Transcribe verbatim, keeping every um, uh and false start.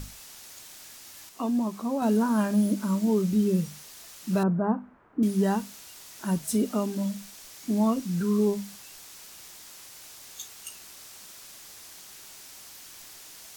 Ọmọ kan wà láàárín àwọn òbí rẹ̀, bàbá, ìyá àti ọmọ wọn dúró.